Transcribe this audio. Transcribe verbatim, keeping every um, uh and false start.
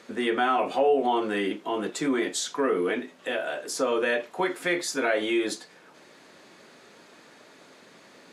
the amount of hole on the on the two inch screw. And uh, so that quick fix that I used